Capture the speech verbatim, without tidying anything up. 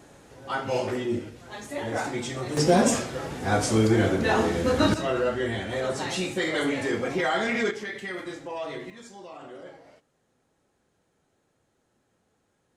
I'm Paul Beatty. I'm Sandra. Nice to meet you. Know these guys? Absolutely nothing. No. I just wanted to rub your hand. Hey, that's a cheap thing that we do. But here, I'm going to do a trick here with this ball here. You just hold on to it.